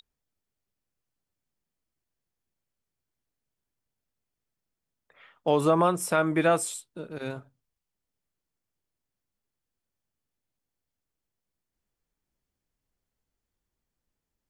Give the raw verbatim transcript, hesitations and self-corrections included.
O zaman sen biraz e,